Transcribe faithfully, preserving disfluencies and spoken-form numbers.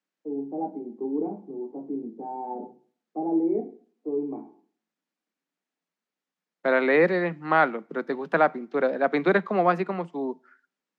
Me gusta la pintura, me gusta pintar. Para leer, soy malo. Para leer eres malo, pero te gusta la pintura. La pintura es como así como su,